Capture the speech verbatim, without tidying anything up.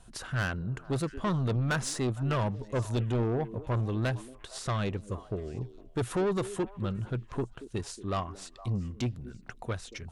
hand was upon the massive knob of the door upon the left side of the hall, before the footman had put this last indignant question.